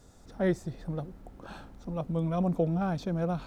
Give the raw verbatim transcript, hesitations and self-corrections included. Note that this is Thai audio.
ใช่สิสำหรับสำหรับมึงแล้วมันคงง่ายใช่ไหมล่ะ